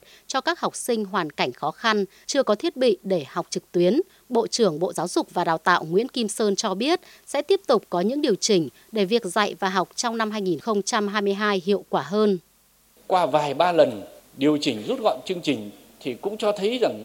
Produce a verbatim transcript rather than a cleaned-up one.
cho các học sinh hoàn cảnh khó khăn, chưa có thiết bị để học trực tuyến. Bộ trưởng Bộ Giáo dục và Đào tạo Nguyễn Kim Sơn cho biết sẽ tiếp tục có những điều chỉnh để việc dạy và học trong năm hai nghìn không trăm hai mươi hai hiệu quả hơn. Qua vài ba lần điều chỉnh rút gọn chương trình thì cũng cho thấy rằng